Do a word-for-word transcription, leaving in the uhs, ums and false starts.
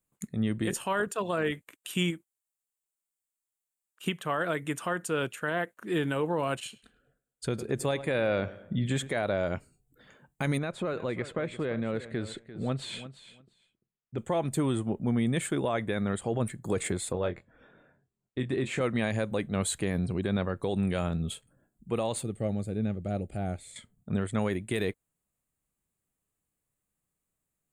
And you be it's hard to like keep keep tar like it's hard to track in Overwatch. So it's it's like a you just gotta. I mean that's what like especially I noticed because once the problem too is when we initially logged in there was a whole bunch of glitches. So like it it showed me I had like no skins and we didn't have our golden guns, but also the problem was I didn't have a battle pass and there was no way to get it.